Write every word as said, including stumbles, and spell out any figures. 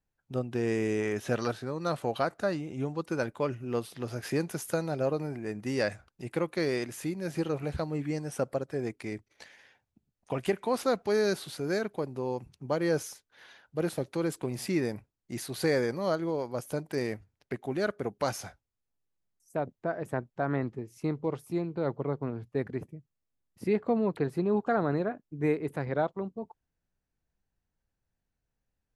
donde se relacionó una fogata y, y un bote de alcohol. Los, los accidentes están a la orden del día. Y creo que el cine sí refleja muy bien esa parte de que cualquier cosa puede suceder cuando varias, varios factores coinciden y sucede, ¿no? Algo bastante peculiar, pero pasa. Exacta, exactamente, cien por ciento de acuerdo con usted, Cristian. Sí, es como que el cine busca la manera de exagerarlo un poco.